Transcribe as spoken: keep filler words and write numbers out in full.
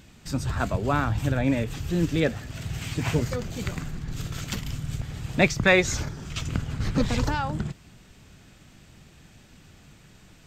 Sen så här bara, wow, hela vägen är fint led. Supercoolt. Next place.